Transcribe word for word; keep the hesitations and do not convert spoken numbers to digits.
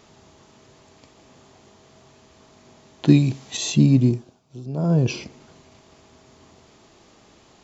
ты сири знаешь